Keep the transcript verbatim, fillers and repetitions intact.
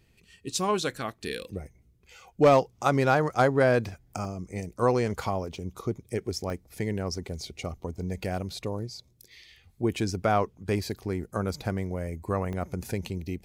It's always a cocktail. Right. Well, I mean, I, I read um, in early in college and couldn't, it was like fingernails against a chalkboard, the Nick Adams stories, which is about basically Ernest Hemingway growing up and thinking deep